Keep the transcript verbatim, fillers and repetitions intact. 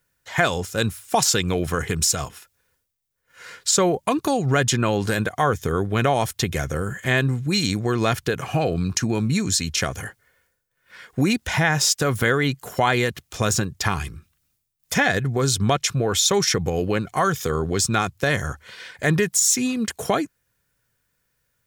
health and fussing over himself. So Uncle Reginald and Arthur went off together, and we were left at home to amuse each other. We passed a very quiet, pleasant time. Ted was much more sociable when Arthur was not there, and it seemed quite